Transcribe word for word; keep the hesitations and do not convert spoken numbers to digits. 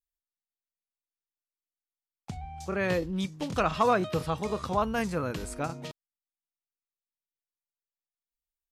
これ日本からハワイとさほど変わんないんじゃないですか。